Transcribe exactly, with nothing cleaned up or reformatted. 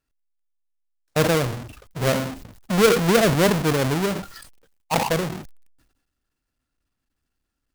اه طبعا. ده ليه ليه ادوار دراميه عبقريه.